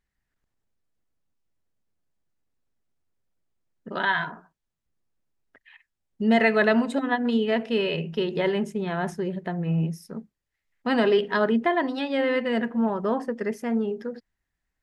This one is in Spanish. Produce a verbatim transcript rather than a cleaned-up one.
Wow. Me recuerda mucho a una amiga que, que ella le enseñaba a su hija también eso. Bueno, le- ahorita la niña ya debe tener como doce trece añitos.